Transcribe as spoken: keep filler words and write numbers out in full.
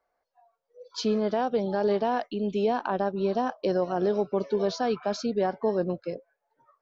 Txinera, bengalera, hindia, arabiera edo galego-portugesa ikasi beharko genuke.